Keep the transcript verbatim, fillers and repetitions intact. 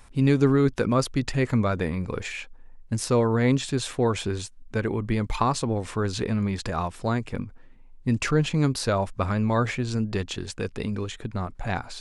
He knew the route that must be taken by the English, and so arranged his forces that it would be impossible for his enemies to outflank him, entrenching himself behind marshes and ditches that the English could not pass.